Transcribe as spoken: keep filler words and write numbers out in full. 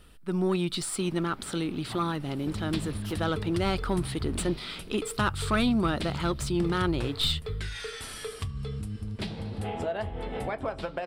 the more you just see them absolutely fly then in terms of developing their confidence. And it's that framework that helps you manage. What was the best